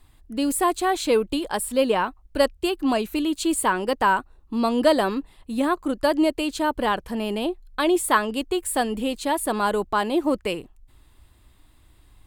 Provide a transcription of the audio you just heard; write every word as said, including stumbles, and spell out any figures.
दिवसाच्या शेवटी असलेल्या प्रत्येक मैफिलीची सांगता मंगलम् ह्या कृतज्ञतेच्या प्रार्थनेने आणि सांगीतिक संध्येच्या समारोपाने होते.